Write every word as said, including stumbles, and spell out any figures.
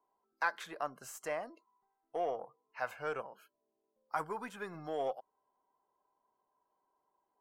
actually understand or have heard of. I will be doing more